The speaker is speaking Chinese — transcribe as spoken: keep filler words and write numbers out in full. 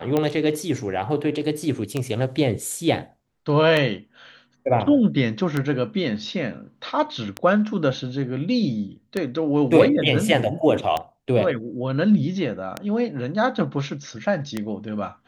用了这个技术，然后对这个技术进行了变现，对，对吧？重点就是这个变现，他只关注的是这个利益。对，这我我对，也能变现的理解，过程，对，对，我能理解的，因为人家这不是慈善机构，对吧？